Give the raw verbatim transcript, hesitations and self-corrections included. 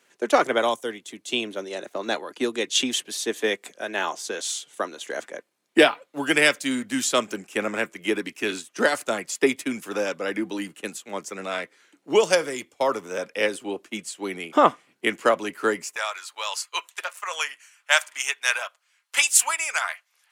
they're talking about all thirty-two teams on the N F L Network. You'll get Chiefs-specific analysis from this draft guide. Yeah, we're going to have to do something, Ken. I'm going to have to get it because draft night, stay tuned for that. But I do believe Ken Swanson and I will have a part of that, as will Pete Sweeney huh. and probably Craig Stout as well. So definitely have to be hitting that up. Pete Sweeney and I.